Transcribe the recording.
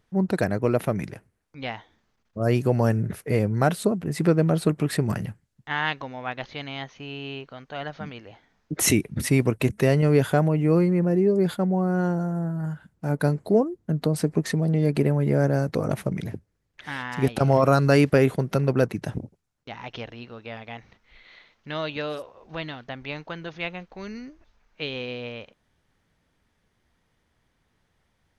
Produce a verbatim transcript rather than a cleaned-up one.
Punta Cana con la familia. Ya. Ahí como en, en marzo, a principios de marzo del próximo año. Ah, como vacaciones así con toda la familia. Sí, sí, porque este año viajamos, yo y mi marido viajamos a, a Cancún, entonces el próximo año ya queremos llevar a toda la familia. Así que Ah, estamos ya. ahorrando ahí para ir juntando platita. Ya, qué rico, qué bacán. No, yo, bueno, también cuando fui a Cancún, eh,